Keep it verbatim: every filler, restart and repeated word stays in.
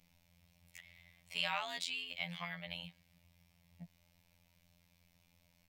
Theology and Harmony.